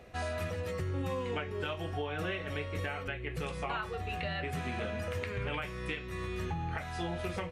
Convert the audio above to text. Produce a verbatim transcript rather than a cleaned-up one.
Ooh. Like double boil it and make it down, make it so soft. That would be good. This would be good. Mm. And like dip pretzels or something.